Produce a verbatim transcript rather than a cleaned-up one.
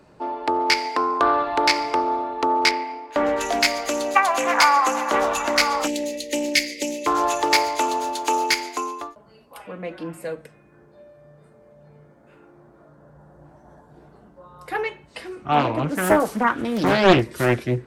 We're making soap. Come in, come. Oh, okay. Soap, not me. Hey, Cranky.